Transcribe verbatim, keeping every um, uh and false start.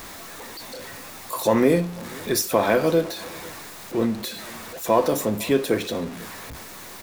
Cromme ist verheiratet und Vater von vier Töchtern.